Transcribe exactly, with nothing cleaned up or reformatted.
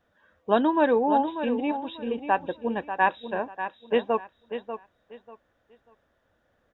La número u tindria possibilitat de connectar-se des del